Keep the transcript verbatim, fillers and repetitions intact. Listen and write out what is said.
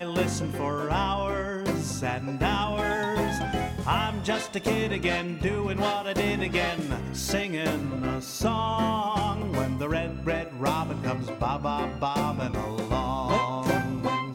I listen for hours and hours. I'm just a kid again, doing what I did again, singing a song when the red, red robin comes bob, bob, bobbing along.